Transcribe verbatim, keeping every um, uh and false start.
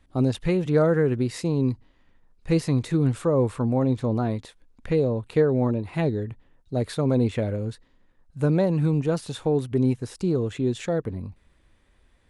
On this paved yard are to be seen, pacing to and fro from morning till night, pale, careworn, and haggard, like so many shadows, the men whom justice holds beneath the steel she is sharpening.